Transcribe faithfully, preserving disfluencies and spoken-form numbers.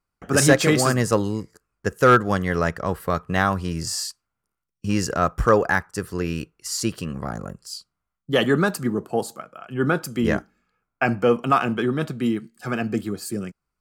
But the second chases... one is a. The third one, you're like, oh fuck! Now he's he's uh, proactively seeking violence. Yeah, you're meant to be repulsed by that. You're meant to be, yeah. ambi- not ambi- You're meant to be have an ambiguous feeling.